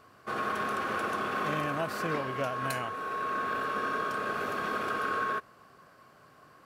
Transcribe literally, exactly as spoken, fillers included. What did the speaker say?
And let's see what we got now.